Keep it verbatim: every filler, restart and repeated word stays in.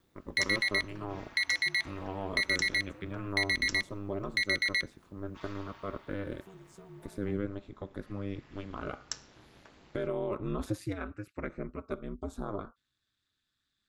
para esto a mí no, no, en mi opinión no, no son buenos. O sea, creo que sí fomentan una parte que se vive en México que es muy, muy mala. Pero no sé si antes, por ejemplo, también pasaba